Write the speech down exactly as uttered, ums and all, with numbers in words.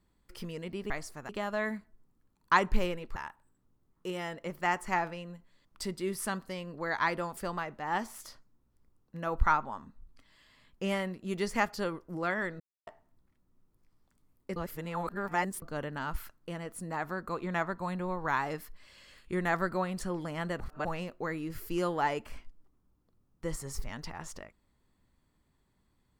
community price for that together, I'd pay any price. And if that's having to do something where I don't feel my best, no problem. And you just have to learn if an event's good enough, and it's never go you're never going to arrive. You're never going to land at a point where you feel like this is fantastic.